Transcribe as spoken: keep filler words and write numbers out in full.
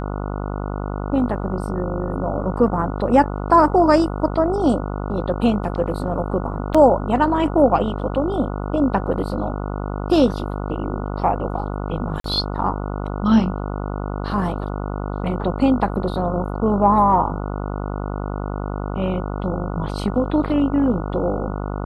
ペンタクルズのろくばんと、やった方がいいことに、えっと、ペンタクルズのろくばんと、やらない方がいいことに、ペンタクルズのページっていうカードが出ました。はい。はい。えっと、ペンタクルズのろくは、えっと、まあ、仕事で言うと、